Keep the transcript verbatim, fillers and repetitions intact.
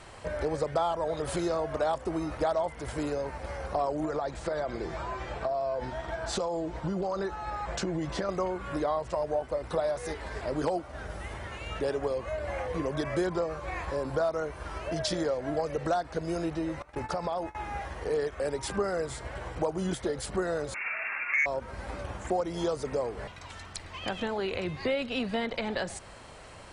It was a battle on the field, but after we got off the field, uh, we were like family. Um, so we wanted to rekindle the Armstrong Walker Classic, and we hope that it will, you know, get bigger and better each year. We want the black community to come out and, and experience what we used to experience uh, forty years ago. Definitely a big event and a